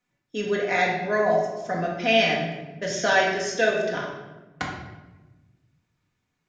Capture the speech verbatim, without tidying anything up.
He would add broth from a pan beside the stovetop.